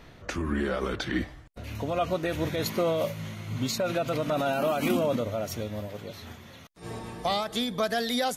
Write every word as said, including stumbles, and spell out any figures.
to reality. Kamalaksha Debpur case তো বিশ্বাসঘাতকতা না, আরো আগেও হওয়া দরকার আছে মনে করি। পার্টি বদল লিয়া